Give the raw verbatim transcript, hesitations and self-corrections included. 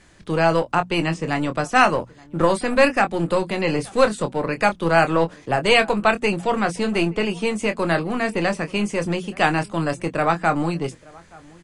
Capturado apenas el año pasado. Rosenberg apuntó que en el esfuerzo por recapturarlo, la D E A comparte información de inteligencia con algunas de las agencias mexicanas con las que trabaja muy de